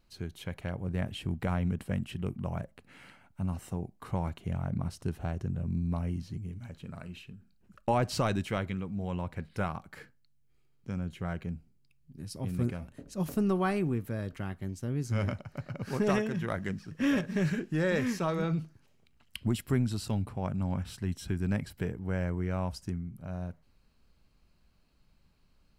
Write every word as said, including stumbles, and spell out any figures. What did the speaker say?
to check out what the actual game adventure looked like. And I thought, crikey, I must have had an amazing imagination. I'd say the dragon looked more like a duck than a dragon. It's often it's often the way with uh, dragons, though, isn't it? Well, duck and dragons. Yeah. So, um, which brings us on quite nicely to the next bit where we asked him. Uh,